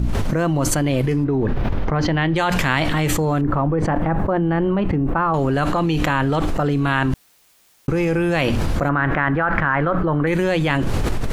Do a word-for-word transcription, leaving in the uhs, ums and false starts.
เริ่มหมดเสน่ห์ดึงดูดเพราะฉะนั้นยอดขาย iPhone ของบริษัท Apple นั้นไม่ถึงเป้าแล้วก็มีการลดปริมาณเรื่อยๆประมาณการยอดขายลดลงเรื่อยๆอย่าง